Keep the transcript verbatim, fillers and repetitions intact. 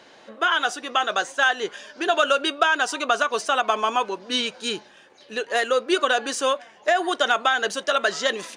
bana soki bana basali bino bolobi bana soki baza ko sala ba mama bobiki lobi ko na biso e wuta na bana na biso tala ba jeune